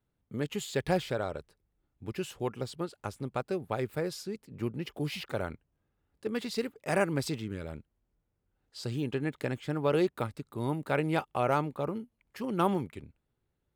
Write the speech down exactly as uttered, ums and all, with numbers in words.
مےٚ چھ سیٹھاہ شرارت! بہٕ چھس ہوٹلس منٛز اژنہٕ پتہٕ واٮٔی فایی یس سۭتۍ جڑنٕچ کوشش کران، تہٕ مےٚ چھ صرف ایرر میسیجہِ میلان۔ صحیح انٹرنیٹ کنیکشنہٕ ورٲے کانٛہہ تہ کٲم کرٕنۍ یا آرام کرن چھ ناممکن۔